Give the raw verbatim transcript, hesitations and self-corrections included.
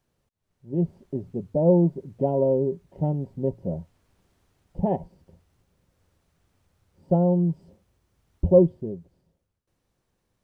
This is the Bells-Gallo transmitter. Test. Sounds, plosives.